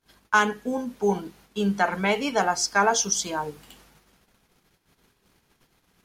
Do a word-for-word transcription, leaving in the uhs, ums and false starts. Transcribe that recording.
En un punt intermedi de l'escala social.